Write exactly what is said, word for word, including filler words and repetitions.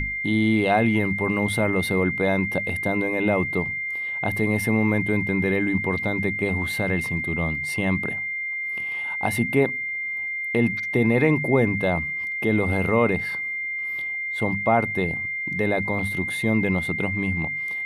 y alguien por no usarlo se golpea estando en el auto, hasta en ese momento entenderé lo importante que es usar el cinturón, siempre. Así que el tener en cuenta que los errores son parte de la construcción de nosotros mismos,